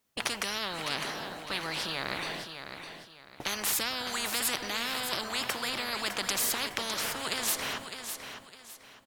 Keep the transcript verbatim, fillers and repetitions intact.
week ago, we were here. And so we visit now, a week later, with the disciple who is